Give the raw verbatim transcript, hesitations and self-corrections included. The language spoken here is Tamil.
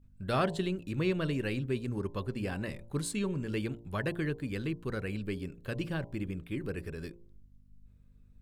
டார்ஜிலிங் இமயமலை ரயில்வேயின் ஒரு பகுதியான குர்சியோங் நிலையம் வடகிழக்கு எல்லைப்புற ரயில்வேயின் கதிஹார் பிரிவின் கீழ் வருகிறது.